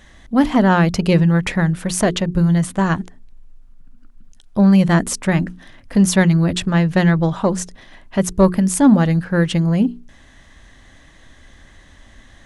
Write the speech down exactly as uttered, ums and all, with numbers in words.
What had I to give in return for such a boon as that? Only that strength, concerning which my venerable host had spoken somewhat encouragingly,